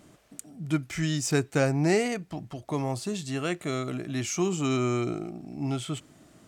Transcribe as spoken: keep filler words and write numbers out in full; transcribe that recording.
Depuis cette année, pour pour commencer, je dirais que les les choses, heu, ne se